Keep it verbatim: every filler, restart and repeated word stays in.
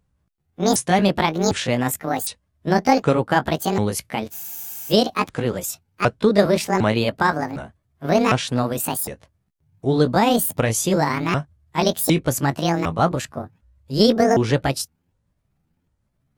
местами прогнившая насквозь, но только рука протянулась к кольцу. Дверь открылась. Оттуда вышла Мария Павловна. «Вы наш новый сосед?» Улыбаясь, спросила она. Алексей посмотрел на бабушку. Ей было уже почти